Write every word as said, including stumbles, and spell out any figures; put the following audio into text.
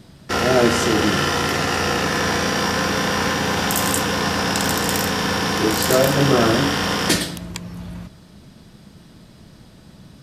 I see. We're starting to run.